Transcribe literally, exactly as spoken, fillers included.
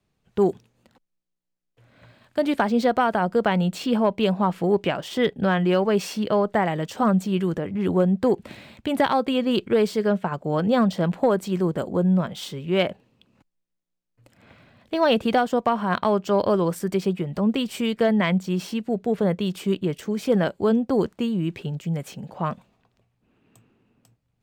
度。根据法新社报道，哥白尼气候变化服务表示，暖流为西欧带来了创纪录的日温度，并在奥地利、瑞士跟法国酿成破纪录的温暖十月。另外也提到说，包含澳洲、俄罗斯这些远东地区跟南极西部部分的地区也出现了温度低于平均的情况。